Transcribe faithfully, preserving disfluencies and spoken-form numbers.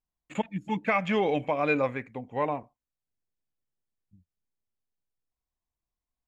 Ils font, ils font cardio en parallèle avec, donc voilà.